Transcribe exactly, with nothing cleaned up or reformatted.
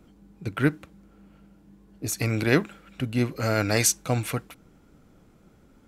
The grip is engraved to give a nice comfort.